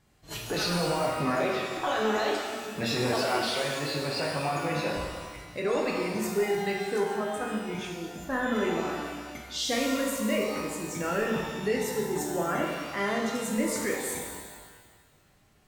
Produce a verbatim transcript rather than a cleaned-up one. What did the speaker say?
This is my wife, Mairead. Hello, Mairead. This is Sarah Street. This is my second wife, Lisa. It all begins with Nick Philpott's unusual family life. Shameless Nick, as he's known, lives with his wife and his mistress.